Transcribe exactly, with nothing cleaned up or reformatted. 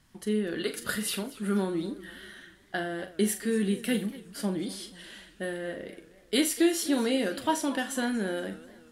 L'expression « je m'ennuie », euh, est-ce que les cailloux s'ennuient ? euh, Est-ce que si on met trois cents personnes euh,